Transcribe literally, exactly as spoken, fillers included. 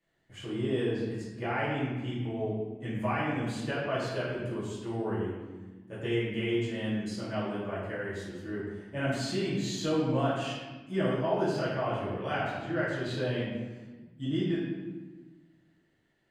actually is, it's guiding people, inviting them step by step into a story that they engage in and somehow live vicariously through. And I'm seeing so much, you know, all this psychology overlaps, because you're actually saying you need to